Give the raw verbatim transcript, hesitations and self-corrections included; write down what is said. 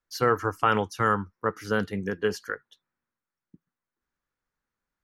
serve her final term representing the district.